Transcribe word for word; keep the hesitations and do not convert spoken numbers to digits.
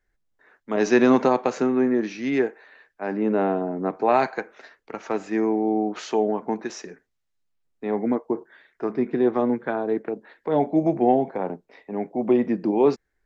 Mas ele não estava passando energia ali na, na placa para fazer o som acontecer. Tem alguma coisa. Então tem que levar num cara aí para. Pô, é um cubo bom, cara. É um cubo aí de doze.